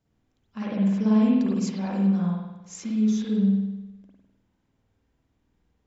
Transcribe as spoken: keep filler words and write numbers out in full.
I am flying to Israel now. See you soon.